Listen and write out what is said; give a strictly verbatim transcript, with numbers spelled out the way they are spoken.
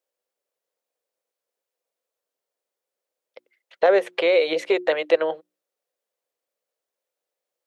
¿Sabes qué? Y es que también tenemos